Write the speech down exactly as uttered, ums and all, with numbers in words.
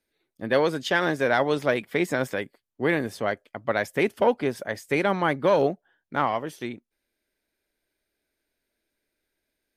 And that was a challenge that I was like facing. I was like, wait a minute. So I, but I stayed focused. I stayed on my goal. Now, obviously,